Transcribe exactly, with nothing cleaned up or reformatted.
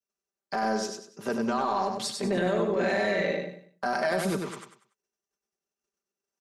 as the knobs. No way. Uh, after the